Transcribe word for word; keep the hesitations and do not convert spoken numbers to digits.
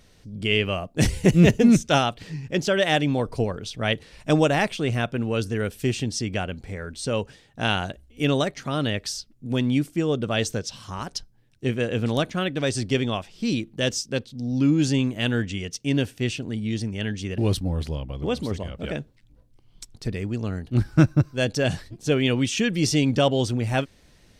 gave up and stopped and started adding more cores, right? And what actually happened was their efficiency got impaired. So uh, in electronics, when you feel a device that's hot, if, if an electronic device is giving off heat, that's that's losing energy. It's inefficiently using the energy that it was Moore's Law, by the way. It was Moore's Law, okay. Yeah. Today we learned that, uh, so, you know, we should be seeing doubles and we have